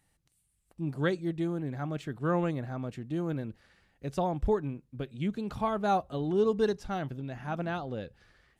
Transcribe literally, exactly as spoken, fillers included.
great you're doing and how much you're growing and how much you're doing, and it's all important, but you can carve out a little bit of time for them to have an outlet.